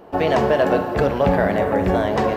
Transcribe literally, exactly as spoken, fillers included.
Been a bit of a good looker and everything.